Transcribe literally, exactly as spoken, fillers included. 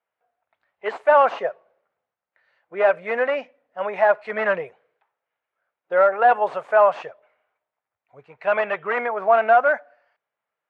is fellowship. We have unity and we have community. There are levels of fellowship. We can come into agreement with one another